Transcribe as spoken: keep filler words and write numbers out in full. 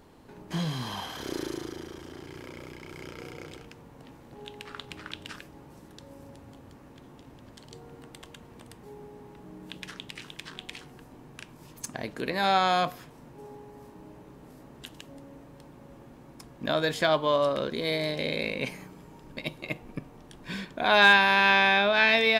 Alright, good enough. Another shovel, yay! Ah, why